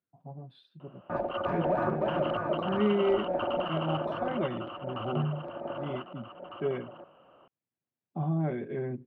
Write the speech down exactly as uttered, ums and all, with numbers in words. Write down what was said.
話とか、え、で、仮に、あの、海外の方に行ってはい、えっ